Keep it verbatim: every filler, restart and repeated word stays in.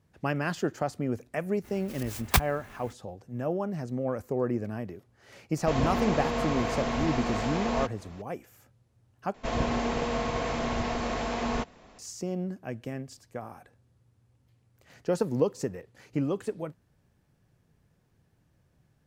My master trusts me with everything in his entire household. No one has more authority than I do. He's held nothing back from me except you because you are his wife. How sin against God? Joseph looks at it. He looks at what